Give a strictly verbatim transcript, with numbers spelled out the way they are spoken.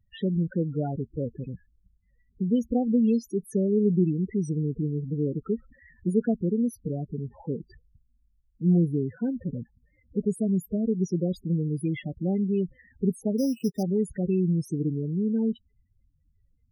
шепнул Гарри Поттеру. Здесь, правда, есть и целый лабиринт из внутренних двориков, за которыми спрятан вход. Музей Хантера — это самый старый государственный музей Шотландии, представляющий собой скорее не современную науку,